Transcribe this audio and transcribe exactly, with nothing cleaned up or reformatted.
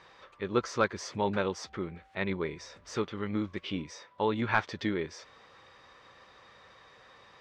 It looks like a small metal spoon anyways, so to remove the keys, all you have to do is